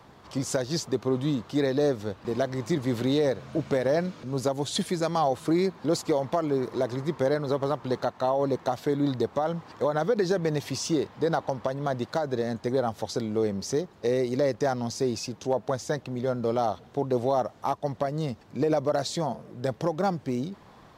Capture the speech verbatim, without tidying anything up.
Qu'il s'agisse des produits qui relèvent de l'agriculture vivrière ou pérenne, nous avons suffisamment à offrir. Lorsqu'on parle de l'agriculture pérenne, nous avons par exemple le cacao, le café, l'huile de palme. Et on avait déjà bénéficié d'un accompagnement du cadre intégré renforcé de l'O M C. Et il a été annoncé ici trois virgule cinq millions de dollars pour devoir accompagner l'élaboration d'un programme pays.